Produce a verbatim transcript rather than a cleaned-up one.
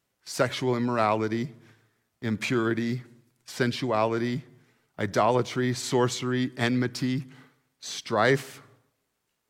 sexual immorality, impurity, sensuality, idolatry, sorcery, enmity, strife,